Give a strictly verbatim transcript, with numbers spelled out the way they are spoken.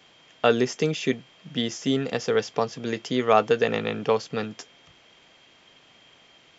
A listing should be seen as A responsibility rather than an endorsement